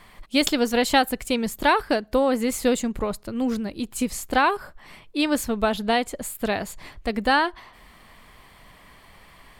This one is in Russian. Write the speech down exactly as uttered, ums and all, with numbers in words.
Если возвращаться к теме страха, то здесь все очень просто. Нужно идти в страх и высвобождать стресс. Тогда